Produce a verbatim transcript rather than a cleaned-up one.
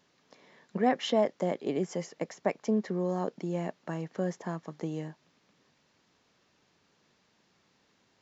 grab shared that IT is expecting to roll out the app by first half of the year